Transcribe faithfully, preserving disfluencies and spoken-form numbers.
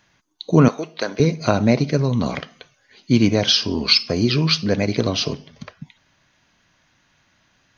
Conegut també a Amèrica del Nord i diversos països d'Amèrica del Sud.